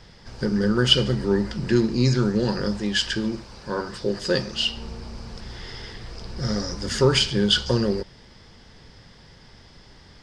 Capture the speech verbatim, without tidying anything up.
that members of a group do either one of these two harmful things. Uh, the first is unaware.